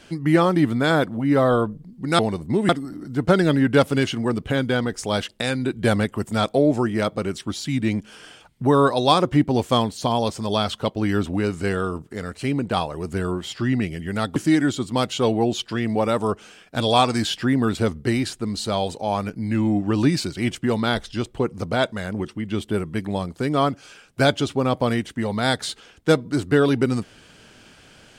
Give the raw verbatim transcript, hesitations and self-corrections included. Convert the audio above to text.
Beyond even that, we are not going to the movie. Depending on your definition, we're in the pandemic slash endemic. It's not over yet, but it's receding, where a lot of people have found solace in the last couple of years with their entertainment dollar, with their streaming. And you're not going to theaters as much, so we'll stream whatever. And a lot of these streamers have based themselves on new releases. H B O Max just put The Batman, which we just did a big, long thing on. That just went up on H B O Max. That has barely been in the